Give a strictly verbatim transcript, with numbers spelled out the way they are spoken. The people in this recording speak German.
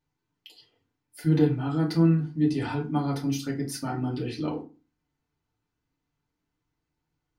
Für den Marathon wird die Halbmarathonstrecke zweimal durchlaufen.